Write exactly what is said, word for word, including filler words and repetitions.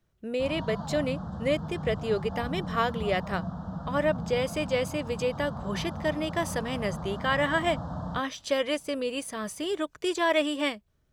मेरे बच्चों ने नृत्य प्रतियोगिता में भाग लिया था और अब जैसे जैसे विजेता घोषित करने का समय नज़दीक आ रहा है, आश्चर्य से मेरी सांसें रुकती जा रही हैं।